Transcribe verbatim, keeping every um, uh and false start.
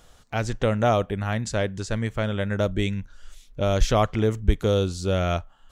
as it turned out, in hindsight, the semi-final ended up being uh, short-lived because uh,